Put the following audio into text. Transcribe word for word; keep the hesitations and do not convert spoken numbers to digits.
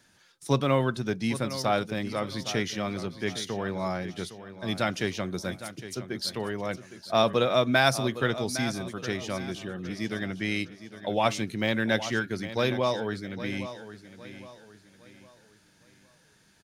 Flipping over to the defensive side of things, obviously Chase Young is a big storyline. Just anytime Chase Young does anything, it's a big storyline. Uh, but a, a massively critical season for Chase Young this year. I mean, he's either going to be a Washington Commander next year because he played well, or he's going to be